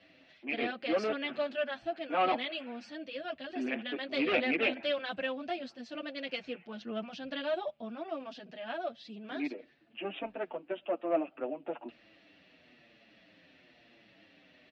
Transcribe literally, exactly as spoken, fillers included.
Mire, Creo que es no... un encontronazo que no, no tiene no. ningún sentido, alcalde. Simplemente mire, yo le mire. planteo una pregunta y usted solo me tiene que decir, pues lo hemos entregado o no lo hemos entregado, sin más. Mire, yo siempre contesto a todas las preguntas que usted...